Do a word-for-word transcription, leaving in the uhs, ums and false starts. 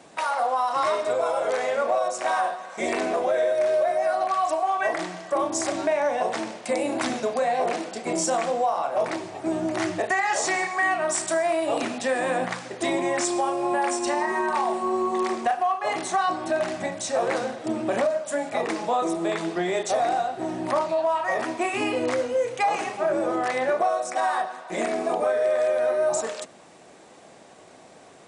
In the well, well, there was a woman from Samaria, came to the well to get some water. And there she met a stranger that did his wonders tell. That woman dropped her pitcher, but her drinking was made richer from the water he gave her, and it was not in the well.